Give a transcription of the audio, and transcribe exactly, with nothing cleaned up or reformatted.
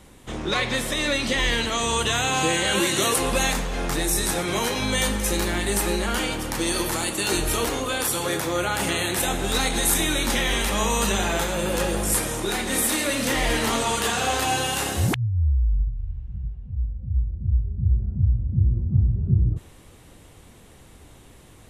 Like the ceiling can't hold us. Then we go back. This is the moment. Tonight is the night. We'll fight till it's over. So we put our hands up. Like the ceiling can't hold us. Like the ceiling can't hold us.